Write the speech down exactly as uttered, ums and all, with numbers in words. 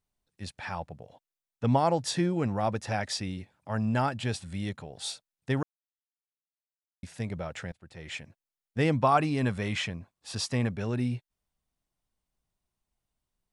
is palpable. The Model two and Robotaxi are not just vehicles. They think about transportation. They embody innovation, sustainability,